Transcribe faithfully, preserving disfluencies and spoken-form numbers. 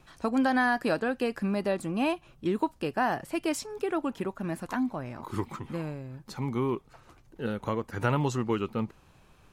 더군다나 그 여덟 개의 금메달 중에 일곱 개가 세계 신기록을 기록하면서 딴 거예요. 그렇군요. 네. 참 그 예, 과거 대단한 모습을 보여줬던